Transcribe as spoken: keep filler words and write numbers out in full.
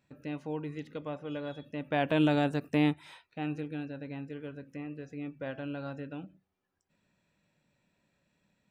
सकते हैं, four digit का पासवर्ड लगा सकते हैं, पैटर्न लगा सकते हैं, कैंसिल करना चाहते हैं कैंसिल कर सकते हैं। जैसे कि मैं पैटर्न लगा देता हूँ,